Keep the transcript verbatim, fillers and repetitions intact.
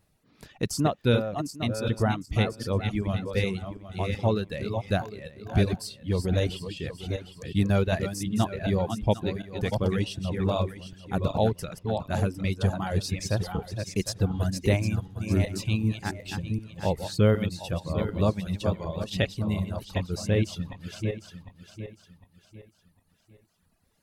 It's not the it's not Instagram pics of you and Bae on holiday that builds your relationship. You know that it's not your public declaration of love at the altar that has made your marriage successful. It's the mundane, routine action of serving each other, of loving each other, of checking in, of conversation.